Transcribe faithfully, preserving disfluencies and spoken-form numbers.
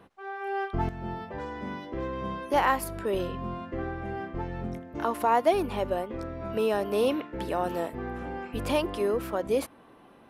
Let us pray. Our Father in heaven, may your name be honored. We thank you for this